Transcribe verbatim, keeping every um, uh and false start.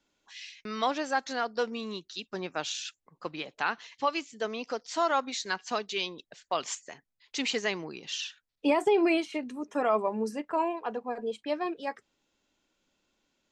Może zacznę od Dominiki, ponieważ kobieta. Powiedz, Dominiko, co robisz na co dzień w Polsce? Czym się zajmujesz? Ja zajmuję się dwutorowo muzyką, a dokładnie śpiewem i